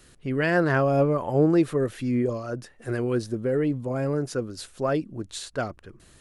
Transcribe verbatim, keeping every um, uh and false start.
He ran, however, only for a few yards, and it was the very violence of his flight which stopped him.